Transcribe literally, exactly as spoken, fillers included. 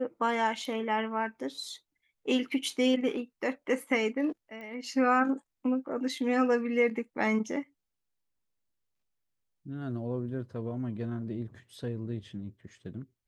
bayağı şeyler vardır. İlk üç değil de ilk dört deseydin e, şu an bunu konuşmuyor olabilirdik bence. Yani olabilir tabii ama genelde ilk üç sayıldığı için ilk üç dedim.